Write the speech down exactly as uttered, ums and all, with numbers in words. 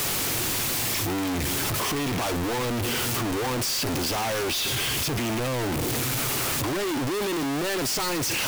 We are created by one who wants and desires to be known. Great women and men of science